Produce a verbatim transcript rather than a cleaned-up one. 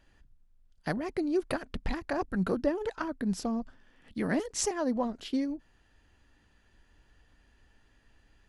I reckon you've got to pack up and go down to Arkansas. Your Aunt Sally wants you.